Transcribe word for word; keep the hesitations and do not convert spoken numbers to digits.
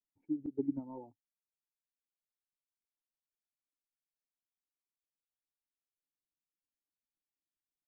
fiel die Berliner Mauer.